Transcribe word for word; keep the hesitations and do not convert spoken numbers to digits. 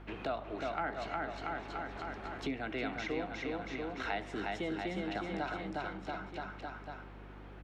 到五十二集，经常这样说，孩子渐渐长大。